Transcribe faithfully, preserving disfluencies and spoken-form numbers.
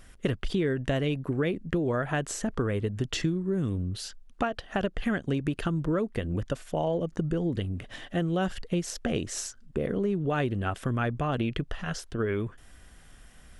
It appeared that a great door had separated the two rooms, but had apparently become broken with the fall of the building and left a space barely wide enough for my body to pass through.